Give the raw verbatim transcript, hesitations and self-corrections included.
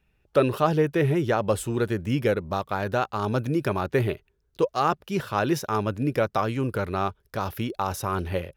تنخواہ لیتے ہیں یا بصورت دیگر باقاعدہ آمدنی کماتے ہیں تو آپ کی خالص آمدنی کا تعین کرنا کافی آسان ہے۔